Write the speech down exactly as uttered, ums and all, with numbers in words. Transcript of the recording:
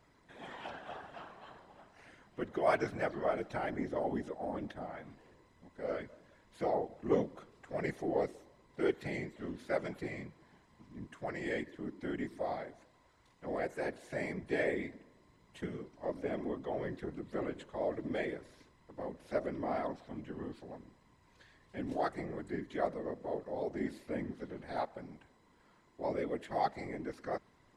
But God is never out of time. He's always on time. Okay? So Luke twenty-four, thirteen through seventeen, and twenty-eight through thirty-five. Now at that same day, two of them were going to the village called Emmaus, about seven miles from Jerusalem, and walking with each other about all these things that had happened. While they were talking and discussing,